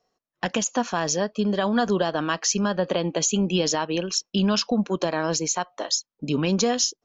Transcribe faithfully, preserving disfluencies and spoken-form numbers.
Aquesta fase tindrà una durada màxima de trenta-cinc dies hàbils i no es computaran els dissabtes, diumenges